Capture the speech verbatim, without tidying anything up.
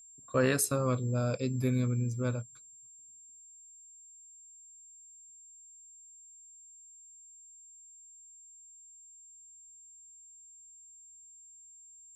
كويسة ولا ايه الدنيا بالنسبة لك؟